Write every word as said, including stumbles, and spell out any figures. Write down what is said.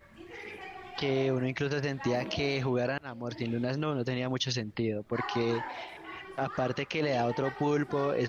que uno incluso sentía que jugar a Amor sin Lunas no, no tenía mucho sentido, porque aparte que le da otro pulpo, es